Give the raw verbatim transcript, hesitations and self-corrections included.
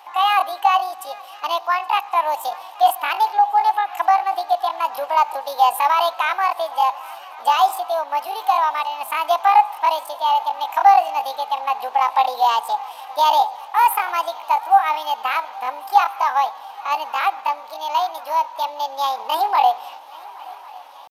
કયા અધિકારી છે અને કોન્ટ્રાક્ટરો છે કે સ્થાનિક લોકોને પણ ખબર નથી કે તેમના ઝૂંપડા તૂટી ગયા. સવારે કામ અર્થે જાય છે તેઓ મજૂરી કરવા માટે અને સાંજે પરત ફરે છે ત્યારે તેમને ખબર જ નથી કે તેમના ઝૂંપડા પડી ગયા છે. ત્યારે અસામાજિક તત્વો આવીને ધાક ધમકી આપતા હોય અને ધાક ધમકીને લઈને જો તેમને ન્યાય નહીં મળે